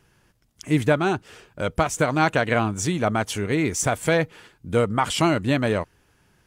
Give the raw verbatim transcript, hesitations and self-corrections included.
Évidemment, euh, Pasternak a grandi, il a maturé, et ça fait de Marchand un bien meilleur.